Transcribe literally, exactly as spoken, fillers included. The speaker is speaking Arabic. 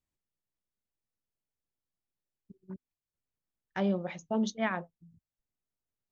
ايوه بحسها مش لايقه على.